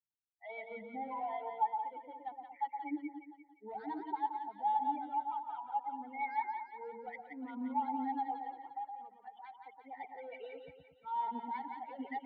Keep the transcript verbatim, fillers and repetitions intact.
البوره وبعد كده تبدا تتحسن. وانا مش عارفه ده ليه علاقه بامراض المناعه، ودلوقتي ممنوع ان انا لو كنت ما ببقاش عارفه دي ادويه ايه، فمش عارفه ايه